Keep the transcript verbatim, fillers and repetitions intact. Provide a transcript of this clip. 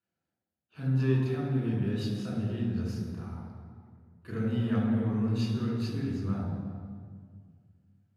현재의 태양력에 비해 십삼 일이 늦었습니다. 그러니 양력으로는 십일월 칠일이지만